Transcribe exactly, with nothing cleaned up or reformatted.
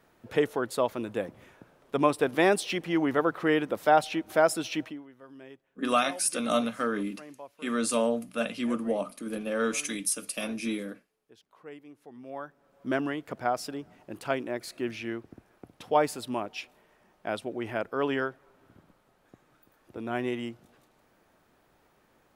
pay for itself in a day. The most advanced G P U we've ever created, the fast G fastest G P U we've ever made. Relaxed and unhurried, he resolved that he would walk through the narrow streets of Tangier. This craving for more memory capacity, and Titan X gives you twice as much as what we had earlier. The nine eighty